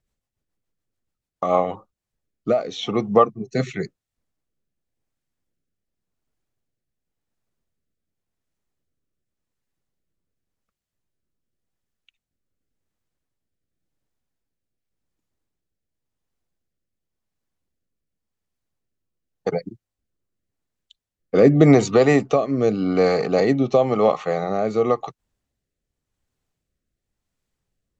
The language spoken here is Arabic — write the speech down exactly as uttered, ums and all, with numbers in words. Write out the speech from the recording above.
اه، لا الشروط برضو تفرق. العيد بالنسبة لي طقم ال- العيد وطقم الوقفة. يعني أنا عايز أقول لك كنت